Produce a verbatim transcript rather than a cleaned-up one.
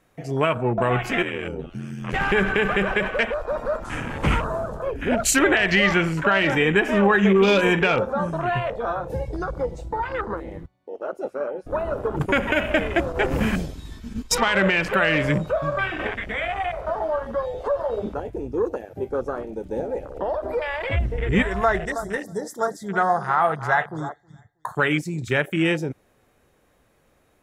level, bro. Chill. Shooting at Jesus is crazy, and this is where you will end up. Look at Spider-Man. Well, that's a first. Welcome to Spider-Man's crazy. I can do that because I'm the devil. Okay. Like this, this, this lets you know how exactly crazy Jeffy is, and